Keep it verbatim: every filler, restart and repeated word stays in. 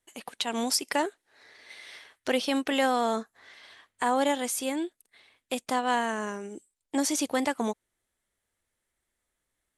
escuchar música. Por ejemplo, ahora recién estaba, no sé si cuenta como